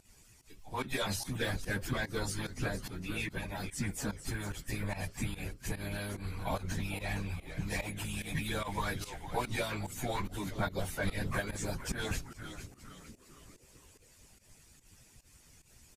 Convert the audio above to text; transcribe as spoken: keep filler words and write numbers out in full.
Hogyan született meg az ötlet, hogy éppen a cica történetét Adrien megírja, vagy hogyan fordult meg a fejedben ez a történet?